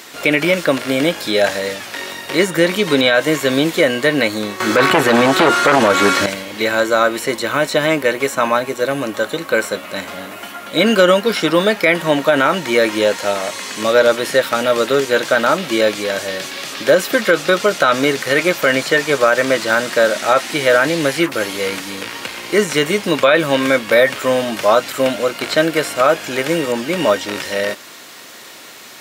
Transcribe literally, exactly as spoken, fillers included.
Canadian company ने किया है। इस घर की बुनियादें ज़मीन के अंदर नहीं बल्कि ज़मीन के ऊपर मौजूद हैं, लिहाजा आप इसे जहां चाहें घर के सामान की तरह मुंतकिल कर सकते हैं। इन घरों को शुरू में कैंट होम का नाम दिया गया था, मगर अब इसे खाना बदोश घर का नाम दिया गया है। दस फीट रकबे पर तामीर घर के फर्नीचर के बारे में जानकर आपकी हैरानी मज़ीद बढ़ जाएगी। इस जदीद मोबाइल होम में बेडरूम, बाथरूम और किचन के साथ लिविंग रूम भी मौजूद है।